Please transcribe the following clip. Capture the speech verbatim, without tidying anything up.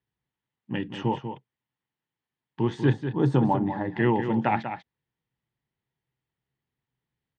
没错。不是，为什么你还给我分大？